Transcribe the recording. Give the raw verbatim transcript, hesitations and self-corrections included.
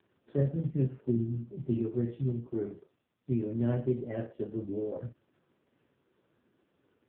seven who flew the original group, the United After the War.